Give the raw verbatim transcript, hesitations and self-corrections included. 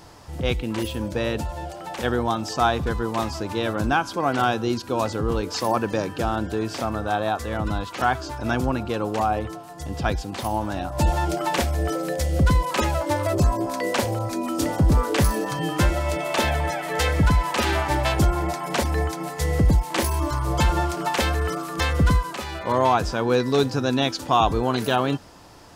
air-conditioned bed, everyone's safe, everyone's together, and that's what I know these guys are really excited about. Go and do some of that out there on those tracks, and they want to get away and take some time out. Alright, so we're looking to the next part. We want to go in